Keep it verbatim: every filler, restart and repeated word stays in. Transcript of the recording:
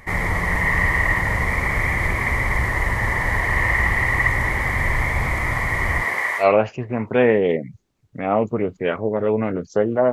La verdad es que siempre me ha dado curiosidad jugar alguno de los Zelda.